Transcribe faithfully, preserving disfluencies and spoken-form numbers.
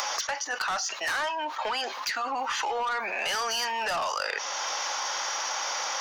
expected to cost nine point two four million dollars.